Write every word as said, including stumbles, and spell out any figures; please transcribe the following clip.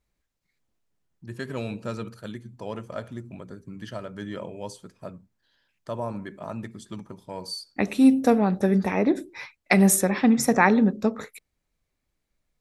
دي فكرة ممتازة بتخليك تطوري في أكلك وما تعتمديش على فيديو أو وصفة حد. طبعا بيبقى عندك أسلوبك الخاص. اكيد طبعا. طب انت عارف، انا الصراحه نفسي اتعلم الطبخ